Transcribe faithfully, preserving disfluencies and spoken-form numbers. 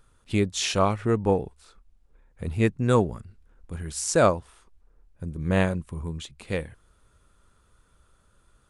He had shot her both, and hit no one but herself and the man for whom she cared.